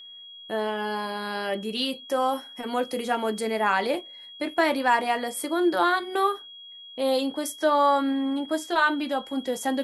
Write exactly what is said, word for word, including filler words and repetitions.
eh, diritto, è molto, diciamo, generale, per poi arrivare al secondo anno e in questo, in questo ambito, appunto, essendo